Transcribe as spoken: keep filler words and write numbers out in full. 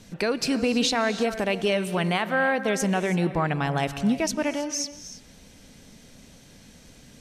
Go-to baby shower gift that I give whenever there's another newborn in my life. Can you guess what it is?